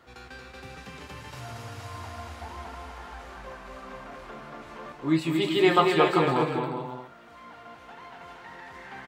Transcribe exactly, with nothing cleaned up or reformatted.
Oui, il suffit qu'il ait marqué comme moi.